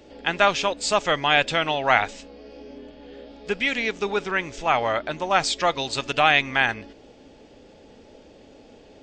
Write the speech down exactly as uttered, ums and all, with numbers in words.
and thou shalt suffer my eternal wrath. The beauty of the withering flower and the last struggles of the dying man